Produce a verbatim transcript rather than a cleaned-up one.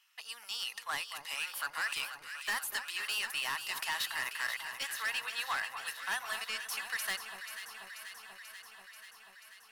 you need, like paying for parking. That's the beauty of the Active Cash credit card. It's ready when you are, with unlimited two percent...